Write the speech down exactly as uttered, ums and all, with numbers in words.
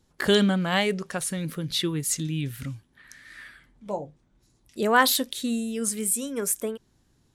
bacana na educação infantil esse livro? Bom, eu acho que Os Vizinhos tem